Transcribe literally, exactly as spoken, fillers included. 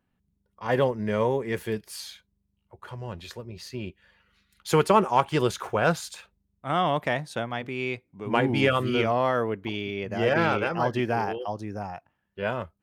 I don't know if it's oh, come on, just let me see. So it's on Oculus Quest. Oh, okay. So it might be Might be ooh, on the V R would be that would Yeah, be that I'll might be do that. cool. I'll do that. Yeah.